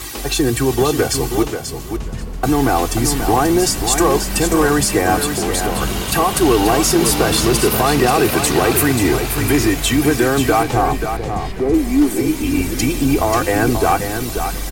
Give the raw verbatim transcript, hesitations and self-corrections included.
Action into a blood vessel, blood vessel, blood vessel. Abnormalities, blindness, stroke, temporary scabs, or scar. Talk to a licensed specialist to find out if it's right for you. Visit Juvederm dot com. J U V E D E R M dot com.